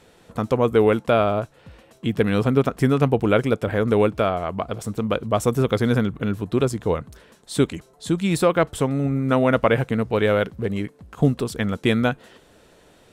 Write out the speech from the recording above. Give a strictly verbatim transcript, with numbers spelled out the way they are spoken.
tanto más de vuelta y terminó siendo, siendo tan popular que la trajeron de vuelta a bastantes, bastantes ocasiones en el, en el futuro. Así que bueno, Suki. Suki y Sokka son una buena pareja que uno podría ver venir juntos en la tienda.